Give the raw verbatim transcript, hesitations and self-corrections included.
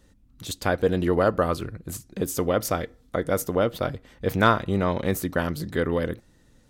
just type it into your web browser. It's it's the website. Like, that's the website. If not, you know, Instagram's a good way to